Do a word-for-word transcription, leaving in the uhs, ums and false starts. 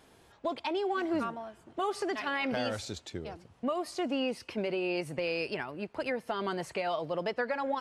Look, anyone who's most of the time, Harris these, is too. Yeah. Most of these committees, they, you know, you put your thumb on the scale a little bit. They're going to want